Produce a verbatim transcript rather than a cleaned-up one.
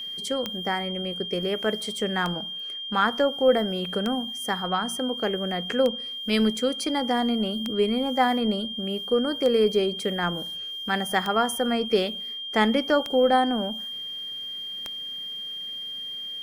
దానిని మీకు తెలియపరచుచున్నాము. మాతో కూడా మీకును సహవాసము కలుగునట్లు మేము చూచిన దానిని వినిన దానిని మీకును తెలియజేయుచున్నాము. మన సహవాసమైతే తండ్రితో కూడాను